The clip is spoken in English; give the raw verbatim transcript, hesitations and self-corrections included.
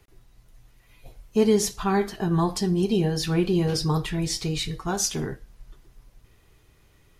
It is part of Multimedios Radio's Monterrey station cluster.